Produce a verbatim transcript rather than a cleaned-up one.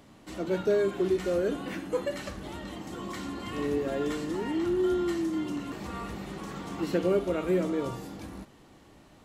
Acá está el culito, ¿eh? Y ahí... Y se come por arriba, amigos.